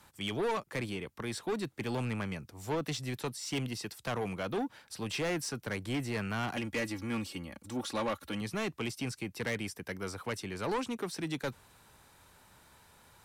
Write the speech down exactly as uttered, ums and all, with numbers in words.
В его карьере происходит переломный момент. В тысяча девятьсот семьдесят втором году случается трагедия на Олимпиаде в Мюнхене. В двух словах, кто не знает, палестинские террористы тогда захватили заложников, среди которых